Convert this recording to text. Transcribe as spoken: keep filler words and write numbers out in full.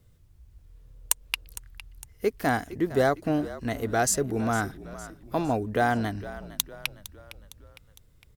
Eka dubaako na ebaasa bom a ɔma wo do anan.